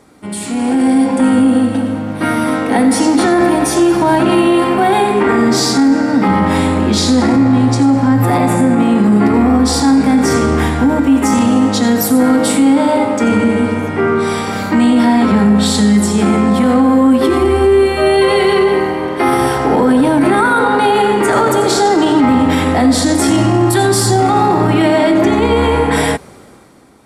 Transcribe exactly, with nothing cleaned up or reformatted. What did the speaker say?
确定感情这片奇花已毁了生灵，你是很美，就怕再次没有多伤感情，不必急着做决定。你还有时间犹豫，我要让你走进生命里，但是请遵守约定。